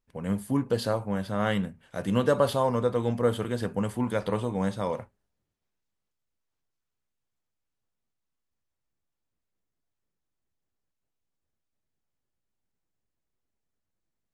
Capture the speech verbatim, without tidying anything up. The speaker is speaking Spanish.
Ponen full pesados con esa vaina. ¿A ti no te ha pasado, no te tocó un profesor que se pone full castroso con esa hora?